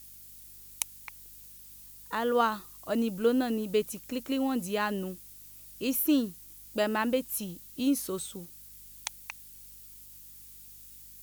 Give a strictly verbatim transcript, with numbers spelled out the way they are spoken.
Alwa oniblonani beti klikli wondi anu. Isi kpema beti insosu.